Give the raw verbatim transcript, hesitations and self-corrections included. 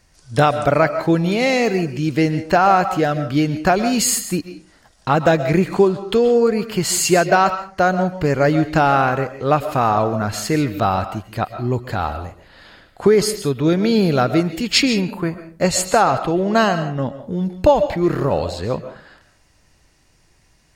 Da bracconieri diventati ambientalisti ad agricoltori che si adattano per aiutare la fauna selvatica locale. Questo duemilaventicinque è stato un anno un po' più roseo